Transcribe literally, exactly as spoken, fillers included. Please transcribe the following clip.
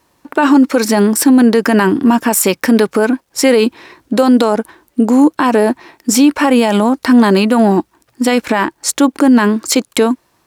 सातबाहनफोरजों सोमोन्दो गोनां माखासे खोन्दोफोर जेरै दन्दर गु आरो जि फारियाल' थांनानै दङ, जायफ्रा स्तूप गोनां चैत्य